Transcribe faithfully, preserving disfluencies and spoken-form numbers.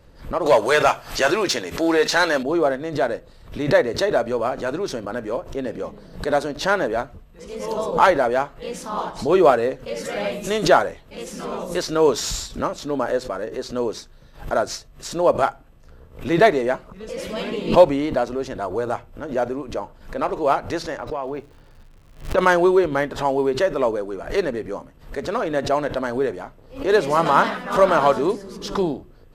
နောက်တစ်ခုက weather ရာသီဥတုချင်းတွေပူတယ်ချမ်းတယ်မိုးရွာတယ်နှင်းကြတယ်လေတိုက်တယ်ကြိုက်တာပြောပါရာသီဥတုဆိုရင်ဘာနဲ့ပြောအင်းနဲ့ပြောကဲဒါဆိုရင်ချမ်းတယ်ဗျာအားရတာဗျာမိုးရွာတယ်နှင်းကြတယ် it snows နော် snow မှာ s ပါတယ် it snows အဲ့ဒါ snow ကဘာလေတိုက်တယ်ဗျာဟုတ်ပြီဒါဆိုလို့ရှိရင်ဒါ weather နော်ရာသီဥတုအကြောင်းကဲနောက်တစ်ခုက distance အကွာဝေးတမိုင်ဝေးဝေးမိုင်တစ်ထောင်ဝေးဝေးကြိုက်တဲ့လောက်ပဲဝေးပါအဲ့နဲ့ပဲပြောရမယ်ကဲကျွန်တော်အိမ်နဲ့ကျောင်းနဲ့တမိုင်ဝေးတယ်ဗျာ it is one mile from my house to school